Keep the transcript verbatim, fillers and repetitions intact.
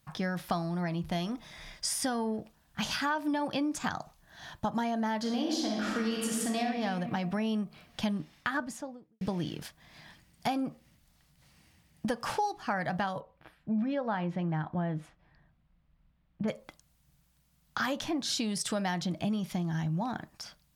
your phone or anything. So I have no intel, but my imagination creates a scenario that my brain can absolutely believe. And the cool part about realizing that was that I can choose to imagine anything I want.